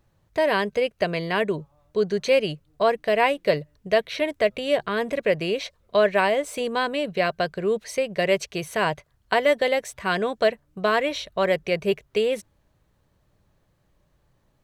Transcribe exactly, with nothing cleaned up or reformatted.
उत्तरांतरिक तमिलनाडु, पुदुचेरी और कराईकल, दक्षिण तटीय आंध्र प्रदेश और रायलसीमा में व्यापक रूप से गरज के साथ, अलग अलग स्थानों पर बारिश और अत्यधिक तेज़